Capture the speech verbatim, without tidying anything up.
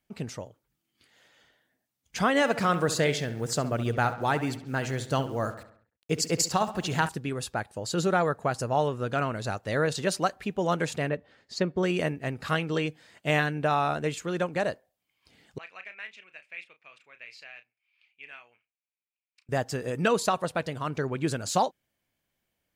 control. Trying to have a conversation with somebody about why these measures don't work. It's it's tough, but you have to be respectful. So this is what I request of all of the gun owners out there, is to just let people understand it simply and, and kindly, and uh, they just really don't get it. Like like I mentioned with that Facebook post where they said, you know, that uh, no self-respecting hunter would use an assault